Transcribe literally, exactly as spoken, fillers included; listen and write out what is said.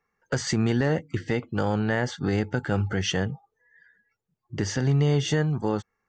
A similar effect known as vapor compression desalination was